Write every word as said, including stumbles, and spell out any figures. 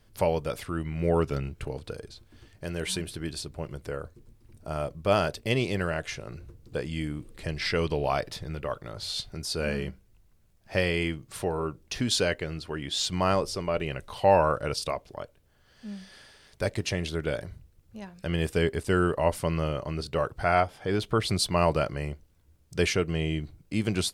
followed that through more than twelve days. And there seems to be disappointment there. Uh, but any interaction that you can show the light in the darkness and say, mm-hmm. hey, for two seconds where you smile at somebody in a car at a stoplight, mm. that could change their day. Yeah. I mean, if they if they're off on the on this dark path, hey, this person smiled at me. They showed me even just